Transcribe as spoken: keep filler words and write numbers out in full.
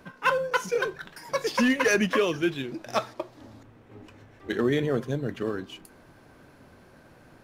So, you didn't get any kills, did you? No. Wait, are we in here with him or George?